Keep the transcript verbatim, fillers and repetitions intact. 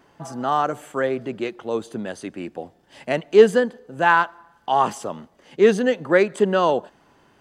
God's not afraid to get close to messy people. And isn't that awesome? Isn't it great to know